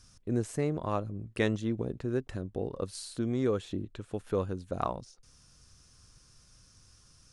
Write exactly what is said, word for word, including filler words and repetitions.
In the same autumn, Genji went to the temple of Sumiyoshi to fulfill his vows.